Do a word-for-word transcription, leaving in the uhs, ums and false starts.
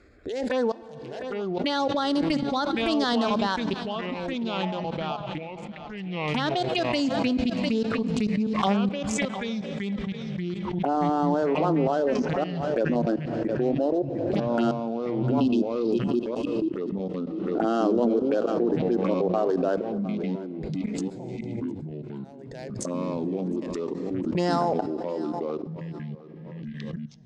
Very well. Very well. Now, whining is one thing I know about. One thing I know about. How many of these vintage vehicles do you own? Uh, we have one Leyland truck, about nineteen ninety-four model. Uh, one Leyland truck, uh, along with about a forty-two model Harley Davidson. Uh, along with about a forty-two model Harley Davidson.